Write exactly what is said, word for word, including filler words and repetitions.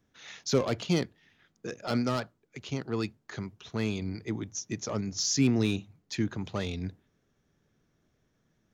So I can't, I'm not, I can't really complain. It would, it's unseemly to complain